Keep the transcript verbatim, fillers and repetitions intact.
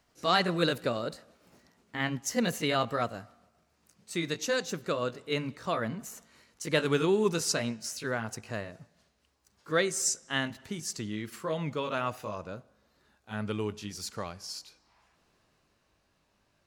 by the will of God, and Timothy our brother, to the church of God in Corinth, together with all the saints throughout Achaia. Grace and peace to you from God our Father and the Lord Jesus Christ.